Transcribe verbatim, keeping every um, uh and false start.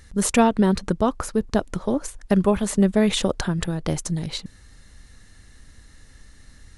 Lestrade mounted the box, whipped up the horse, and brought us in a very short time to our destination.